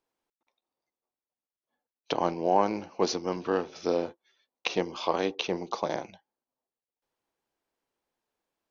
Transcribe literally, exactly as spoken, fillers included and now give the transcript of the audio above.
Don Juan was a member of the Kim Hai Kim clan.